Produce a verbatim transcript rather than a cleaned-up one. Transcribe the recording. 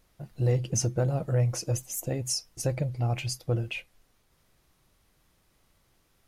Lake Isabella ranks as the state's second largest village.